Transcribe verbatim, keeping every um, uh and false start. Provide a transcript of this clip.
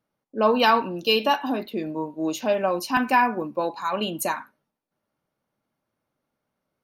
老友唔記得去屯門湖翠路參加緩步跑練習